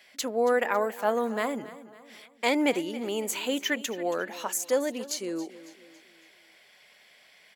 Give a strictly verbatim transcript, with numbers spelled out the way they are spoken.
toward our fellow men. Enmity means hatred toward, hostility to,